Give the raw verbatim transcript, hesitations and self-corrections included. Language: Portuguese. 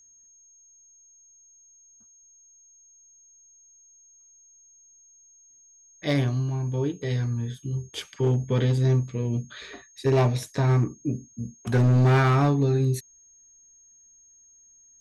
É uma boa ideia mesmo. Tipo, por exemplo, sei lá, você está dando uma aula em